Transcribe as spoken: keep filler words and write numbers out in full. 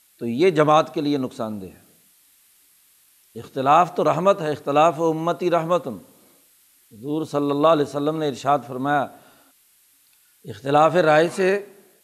تو یہ جماعت کے لیے نقصان دہ ہے۔ اختلاف تو رحمت ہے، اختلاف امتی رحمتن، حضور صلی اللہ علیہ وسلم نے ارشاد فرمایا اختلاف رائے سے